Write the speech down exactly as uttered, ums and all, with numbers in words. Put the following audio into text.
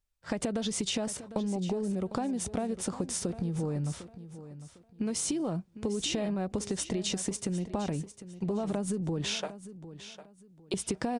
Хотя даже сейчас он мог голыми руками справиться хоть с сотней воинов. Но сила, получаемая после встречи с истинной парой, была в разы больше. Истекая